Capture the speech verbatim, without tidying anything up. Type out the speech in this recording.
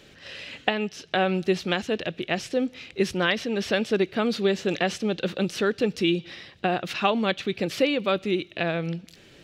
And um, this method, EpiEstim, is nice in the sense that it comes with an estimate of uncertainty uh, of how much we can say about the um,